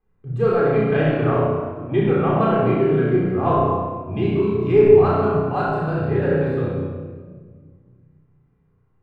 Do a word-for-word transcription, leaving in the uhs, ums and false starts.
ఉద్యోగానికి టైంకి రావు, నిన్ను రమ్మన్న మీటింగులకి రావు, నీకు ఏ మాత్రం బాధ్యత లేదనిపిస్తోంది.